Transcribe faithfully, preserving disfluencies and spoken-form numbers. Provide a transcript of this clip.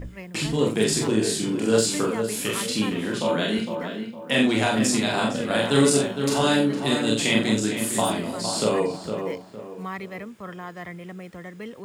People have basically assumed this for fifteen years already, and we haven't seen it happen, right? There was a time in the Champions League finals, so